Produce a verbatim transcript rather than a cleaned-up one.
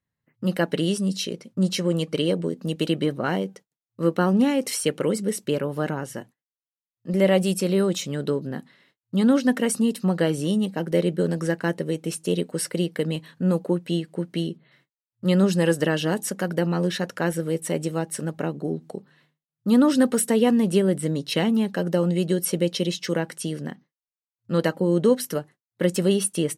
Не капризничает, ничего не требует, не перебивает, выполняет все просьбы с первого раза. Для родителей очень удобно. Не нужно краснеть в магазине, когда ребенок закатывает истерику с криками «ну купи, купи». Не нужно раздражаться, когда малыш отказывается одеваться на прогулку. Не нужно постоянно делать замечания, когда он ведет себя чересчур активно. Но такое удобство противоестественно.